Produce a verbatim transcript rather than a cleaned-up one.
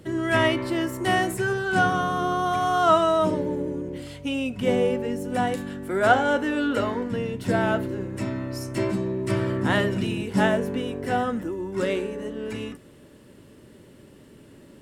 In righteousness alone, he gave his life for other lonely travelers, and he has become the way that